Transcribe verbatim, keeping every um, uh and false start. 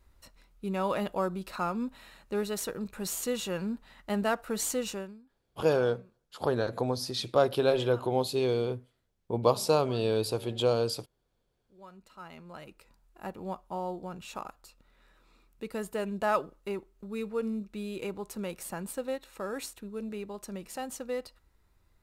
you know, and or become, there's a certain precision, and that precision. Après, euh, je crois qu'il a commencé, je sais pas à quel âge il a commencé euh, au Barça, mais euh, ça fait déjà. Ça fait- One time, like at one, all one shot, because then that it we wouldn't be able to make sense of it first. We wouldn't be able to make sense of it.